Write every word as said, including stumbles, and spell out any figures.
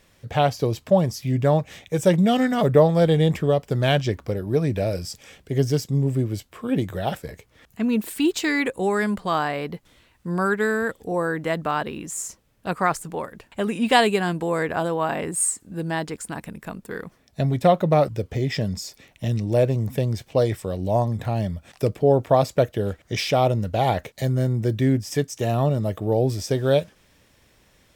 past those points, you don't, it's like, no, no, no, don't let it interrupt the magic. But it really does, because this movie was pretty graphic. I mean, featured or implied murder or dead bodies across the board. At least you got to get on board. Otherwise, the magic's not going to come through. And we talk about the patience and letting things play for a long time. The poor prospector is shot in the back, and then the dude sits down and like rolls a cigarette.